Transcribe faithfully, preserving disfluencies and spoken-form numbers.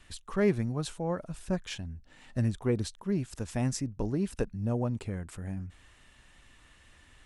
His craving was for affection, and his greatest grief the fancied belief that no one cared for him.